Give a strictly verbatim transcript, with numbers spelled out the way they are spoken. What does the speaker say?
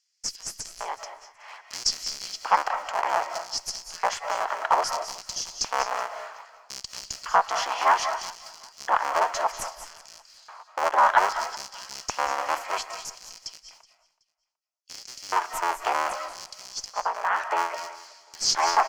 fasziniert. Ich komme aktuell nicht zum Beispiel an außenpolitischen Themen, demokratische Herrschaft oder an Wirtschafts- oder andere Themen wie Flüchtlingspolitik. Macht es mir Sinn, wenn ich darüber nachdenke, dass scheinbar